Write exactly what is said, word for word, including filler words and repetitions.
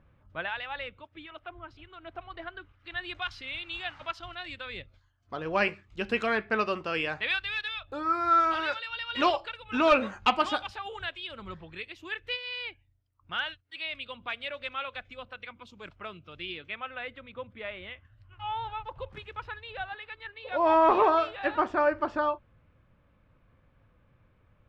Vale, vale, vale, el Cospi y yo lo estamos haciendo. No estamos dejando que nadie pase, eh, Nigan. No ha pasado nadie todavía. Vale, guay. Yo estoy con el pelotón todavía. Te veo, te veo, te veo. Uh... Vale, vale, vale, vale. No, LOL, ha pasado. No, ha pasado una, tío. No me lo puedo creer. ¡Qué suerte! Mal que mi compañero, qué malo que activó esta trampa súper pronto, tío. Qué malo lo ha hecho mi compi ahí, eh. No, vamos, compi, ¿qué pasa al Niga? Dale caña al Niga. Oh, compi, al Niga. He pasado, he pasado.